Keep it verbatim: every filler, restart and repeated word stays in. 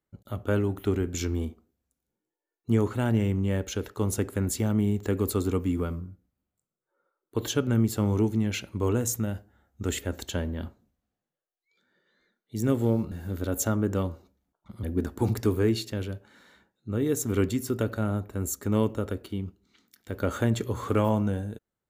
apelu, który brzmi: nie ochraniaj mnie przed konsekwencjami tego, co zrobiłem. Potrzebne mi są również bolesne doświadczenia. I znowu wracamy do, jakby do punktu wyjścia, że no jest w rodzicu taka tęsknota, taki, taka chęć ochrony